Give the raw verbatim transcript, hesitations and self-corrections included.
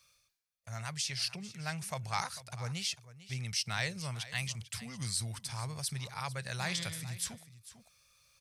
Und dann habe ich hier stundenlang verbracht, aber nicht wegen dem Schneiden, sondern weil ich eigentlich ein Tool gesucht habe, was mir die Arbeit erleichtert für die Zukunft.